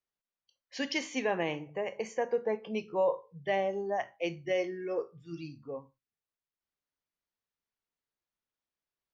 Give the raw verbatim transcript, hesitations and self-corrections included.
Successivamente è stato tecnico del e dello Zurigo.